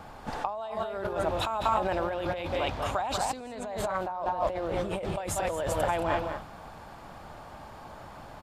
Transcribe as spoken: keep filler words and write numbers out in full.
All I heard was a pop and then a really big like crash. As soon as I found out that they were he hit bicyclists, I went.